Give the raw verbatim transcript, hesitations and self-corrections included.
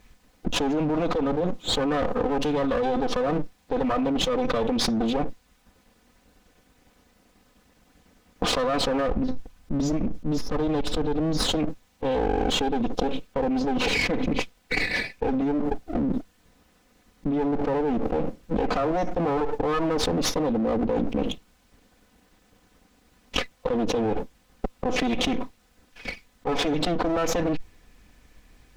Çocuğun burnu kanadı. Sonra hoca geldi ayadı falan. Dedim annemi çağırın kaydımı sildireceğim. Falan sonra bizim biz parayı nakit ödediğimiz için e, şeyle gitti. Paramız da gitti. bir, yıl, bir yıllık para da gitti. E, kavga ettim o, o andan sonra istemedim ya bir daha gitmek. Tabii tabii. O firki o firkiyi kullansaydım